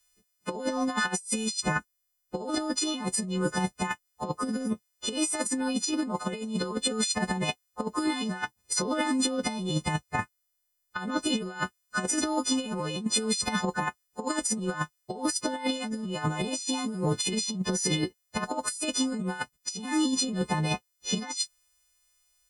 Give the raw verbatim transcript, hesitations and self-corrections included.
動揺が発生した。報道鎮圧に向かった国軍、警察の一部もこれに同調したため、国内が騒乱状態に至った。アノテルは活動期限を延長したほか、ごがつにはオーストラリア軍やマレーシア軍を中心とする多国籍軍が治安維持のため、東